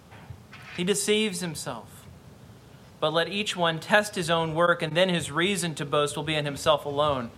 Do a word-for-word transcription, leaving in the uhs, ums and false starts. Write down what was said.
He deceives himself. But let each one test his own work, and then his reason to boast will be in himself alone,